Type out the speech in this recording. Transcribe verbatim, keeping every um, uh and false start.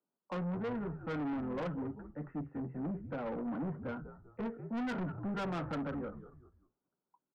El model fenomenològic, existencialista o humanista és una ruptura amb els anteriors.